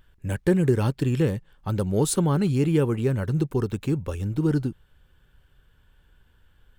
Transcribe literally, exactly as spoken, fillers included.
நட்ட நடு ராத்திரில அந்த மோசமான ஏரியா வழியா நடந்து போறதுக்கே பயந்து வருது.